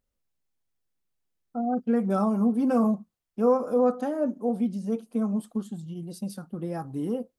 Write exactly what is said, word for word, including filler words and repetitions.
Ah, que legal, eu não vi não. Eu, eu até ouvi dizer que tem alguns cursos de licenciatura E A D,